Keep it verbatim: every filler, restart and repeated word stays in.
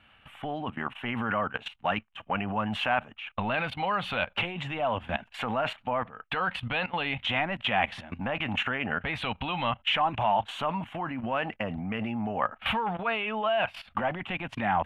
full of your favorite artists like twenty-one Savage, Alanis Morissette, Cage the Elephant, Celeste Barber, Dierks Bentley, Janet Jackson, Meghan Trainor, Peso Pluma, Sean Paul, Sum forty-one, and many more. For way less. Grab your tickets now